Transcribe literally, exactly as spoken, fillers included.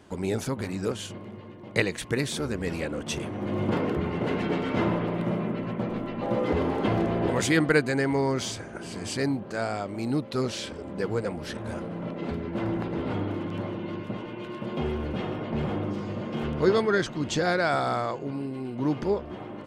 Comienzo, queridos, el Expreso de Medianoche. Como siempre tenemos sesenta minutos de buena música. Hoy vamos a escuchar a un grupo